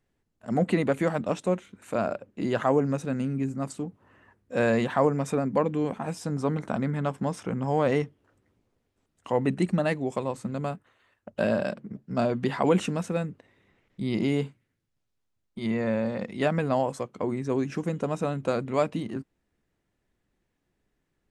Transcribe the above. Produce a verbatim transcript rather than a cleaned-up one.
ممكن يبقى في واحد اشطر فيحاول مثلا ينجز نفسه. آه، يحاول مثلا برضو، حاسس ان نظام التعليم هنا في مصر ان هو ايه، هو بيديك مناهج وخلاص، انما آه ما بيحاولش مثلا ي ايه ي- يعمل نواقصك او يزود. يشوف انت مثلا، انت دلوقتي